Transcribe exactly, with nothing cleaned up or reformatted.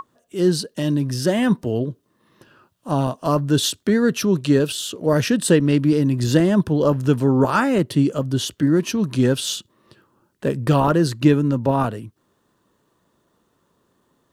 is an example uh, of the spiritual gifts, or I should say maybe an example of the variety of the spiritual gifts that God has given the body.